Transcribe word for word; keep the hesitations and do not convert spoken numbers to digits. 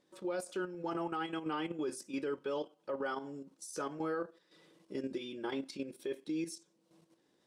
Northwestern one oh nine oh nine was either built around somewhere in the nineteen fifties